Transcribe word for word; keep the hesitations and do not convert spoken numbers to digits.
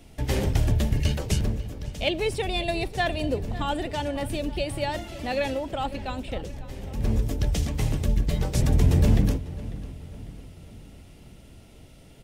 LB స్టేడియంలో ఇఫ్తార్ విందు హాజరు కానున్న సీఎం కేసీఆర్ నగరంలో ట్రాఫిక్ ఆంక్షలు